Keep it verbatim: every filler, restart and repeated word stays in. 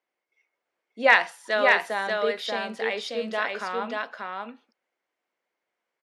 Yes, so yes, it's um, so Big Shane's Ice Cream dot com.